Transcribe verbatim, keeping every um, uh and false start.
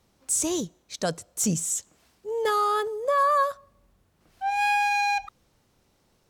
C statt Cis. Na, na.